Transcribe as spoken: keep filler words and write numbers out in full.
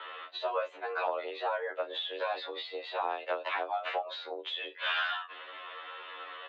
稍微参考了一下日本时代所写下来的台湾风俗志，